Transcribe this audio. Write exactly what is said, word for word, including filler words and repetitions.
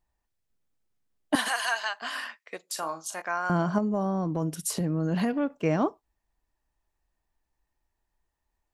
그쵸. 제가 한번 먼저 질문을 해 볼게요.